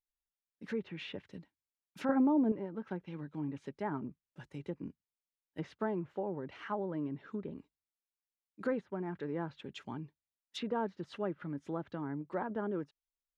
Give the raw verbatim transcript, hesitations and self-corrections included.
The creatures shifted. For a moment, it looked like they were going to sit down, but they didn't. They sprang forward, howling and hooting. Grace went after the ostrich one. She dodged a swipe from its left arm, grabbed onto its